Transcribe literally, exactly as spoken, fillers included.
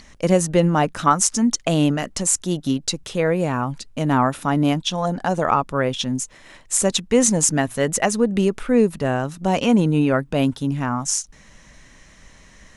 it has been my constant aim at Tuskegee to carry out, in our financial and other operations, such business methods as would be approved of by any New York banking house.